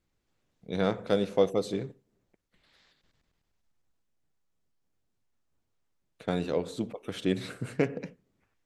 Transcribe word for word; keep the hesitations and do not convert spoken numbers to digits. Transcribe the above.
Ja, kann ich voll verstehen. Kann ich auch super verstehen.